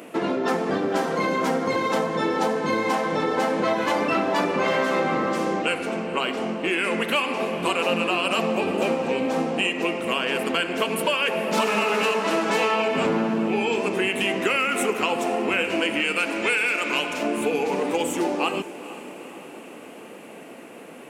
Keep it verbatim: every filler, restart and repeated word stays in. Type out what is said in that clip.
Left, right, here we come. Da-da-da-da-da, boom, boom, boom. People cry as the band comes by. Da-da-da-da, boom. All the pretty girls look out when they hear that we're about. For of course you un-